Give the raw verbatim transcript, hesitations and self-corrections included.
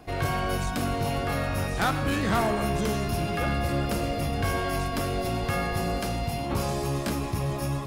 Happy holiday.